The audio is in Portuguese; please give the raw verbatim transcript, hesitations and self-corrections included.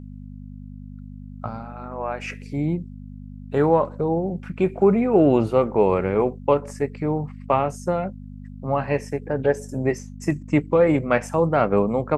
Ah, eu acho que eu, eu fiquei curioso agora. Eu, pode ser que eu faça uma receita desse, desse tipo aí, mais saudável. Eu nunca